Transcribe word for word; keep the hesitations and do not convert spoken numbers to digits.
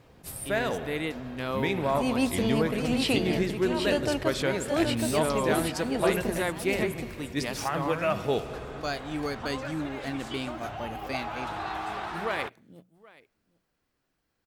Fell. Yes, they didn't know. Meanwhile, Inoue continued his relentless pressure and knocked down his opponent again, this time with a hook. But you were, but you ended up being like a fan favorite. Right.